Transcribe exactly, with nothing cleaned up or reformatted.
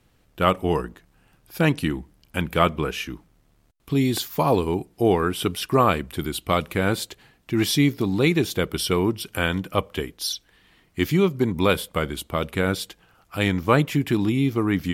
dot org. Thank you, and God bless you. Please follow or subscribe to this podcast to receive the latest episodes and updates. If you have been blessed by this podcast, I invite you to leave a review.